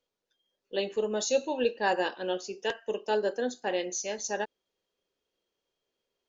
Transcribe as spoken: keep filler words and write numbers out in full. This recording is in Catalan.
La informació publicada en el citat portal de transparència serà